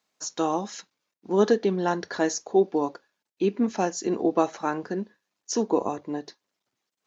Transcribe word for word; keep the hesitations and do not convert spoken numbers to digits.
Das Dorf wurde dem Landkreis Coburg, ebenfalls in Oberfranken, zugeordnet.